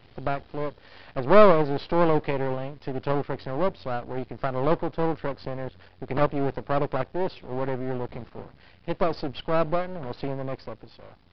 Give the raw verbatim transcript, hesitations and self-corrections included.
the backflip, as well as a store locator link to the Total Truck Center website where you can find a local Total Truck Centers who can help you with a product like this or whatever you're looking for. Hit that subscribe button, and we'll see you in the next episode.